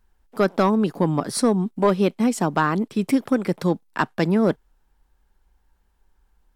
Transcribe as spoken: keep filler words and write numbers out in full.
ก็ต้องมีความเหมาะสมบ่เฮ็ดให้ชาวบ้านที่ถูกผลกระทบอับประโยชน์